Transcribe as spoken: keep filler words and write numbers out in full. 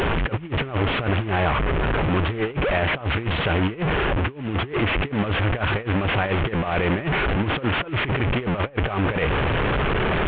کبھی اتنا غصہ نہیں آیا. مجھے ایک ایسا فریج چاہیے جو مجھے اس کے مضحکہ خیز مسائل کے بارے میں مسلسل فکر کیے بغیر کام کرے.